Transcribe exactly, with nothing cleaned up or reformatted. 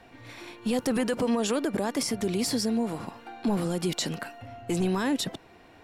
«Я тобі допоможу добратися до лісу зимового», – мовила дівчинка, знімаючи